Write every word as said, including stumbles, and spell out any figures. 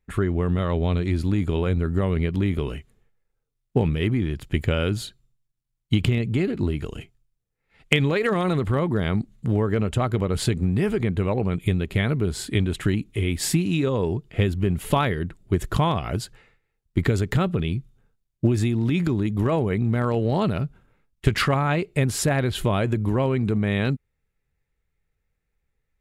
country where marijuana is legal and they're growing it legally. Well, maybe it's because you can't get it legally. And later on in the program, we're going to talk about a significant development in the cannabis industry. A C E O has been fired with cause because a company was illegally growing marijuana to try and satisfy the growing demand.